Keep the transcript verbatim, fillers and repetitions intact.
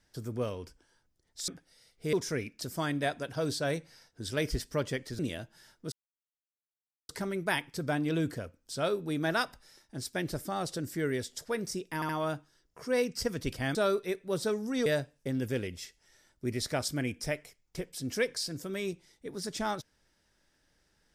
of the world. So he'll treat to find out that Jose, whose latest project is Nia, was coming back to Banja Luka. So we met up and spent a fast and furious twenty hour creativity camp. So it was a real year in the village. We discussed many tech tips and tricks, and for me, it was a chance